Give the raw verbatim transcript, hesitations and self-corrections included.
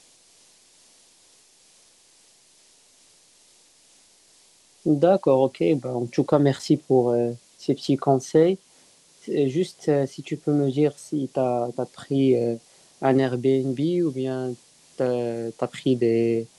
D'accord, OK. Bah, en tout cas, merci pour, heu, ces petits conseils. C'est juste, heu, si tu peux me dire si tu as pris, heu, un Airbnb ou bien tu as pris des